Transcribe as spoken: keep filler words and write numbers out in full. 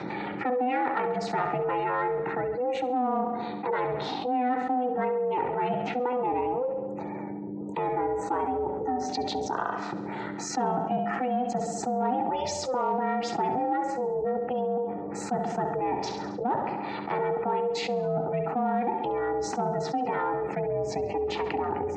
From there, I'm just wrapping my yarn per usual, and I'm carefully bringing it right through my knitting, and then sliding those stitches off. So it creates a slightly smaller, slightly less looping slip slip knit look, and I'm going to record and slow this way down for you so you can check it out.